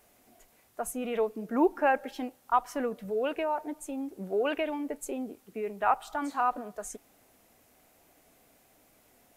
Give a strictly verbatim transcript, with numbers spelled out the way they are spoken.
dass ihre roten Blutkörperchen absolut wohlgeordnet sind, wohlgerundet sind, gebührend Abstand haben und dass sie